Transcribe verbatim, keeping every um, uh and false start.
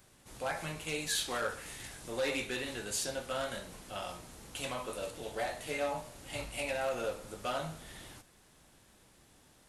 Blackman case where the lady bit into the Cinnabon and um, came up with a little rat tail hang, hanging out of the, the bun.